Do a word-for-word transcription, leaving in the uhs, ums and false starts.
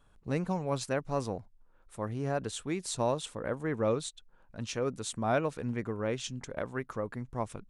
Lincoln was their puzzle, for he had a sweet sauce for every roast, and showed the smile of invigoration to every croaking prophet.